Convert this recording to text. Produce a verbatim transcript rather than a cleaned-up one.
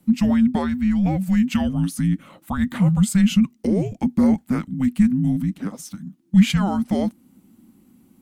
joined by the lovely Joe Rusi for a conversation all about that wicked movie casting. We share our thoughts